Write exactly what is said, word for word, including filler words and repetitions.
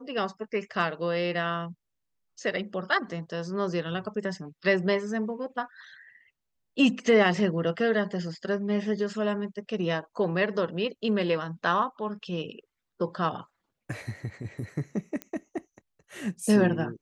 digamos, porque el cargo era, será importante. Entonces nos dieron la capacitación tres meses en Bogotá y te aseguro que durante esos tres meses yo solamente quería comer, dormir y me levantaba porque tocaba, de verdad. Sí,